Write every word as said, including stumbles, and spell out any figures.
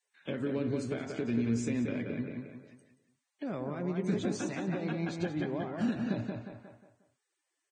Everyone who's faster than you is sandbagging. No, I mean, you're just sandbagging H W R.